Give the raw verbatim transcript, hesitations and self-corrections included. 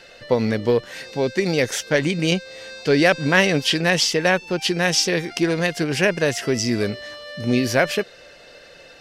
Pomnę, bo po tym jak spalili, to ja mając trzynaście lat, po trzynaście kilometrów żebrać chodziłem. Mój zawsze